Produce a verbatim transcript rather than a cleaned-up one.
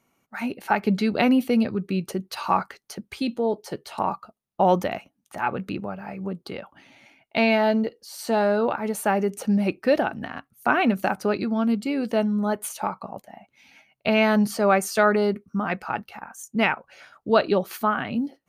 right? If I could do anything, it would be to talk to people, to talk all day. That would be what I would do. And so I decided to make good on that. Fine, if that's what you want to do, then let's talk all day. And so I started my podcast. Now, what you'll find